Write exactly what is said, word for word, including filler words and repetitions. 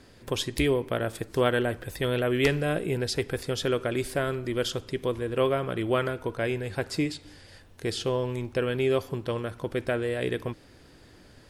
positivo para efectuar la inspección en la vivienda, y en esa inspección se localizan diversos tipos de droga, marihuana, cocaína y hachís, que son intervenidos junto a una escopeta de aire comprimido.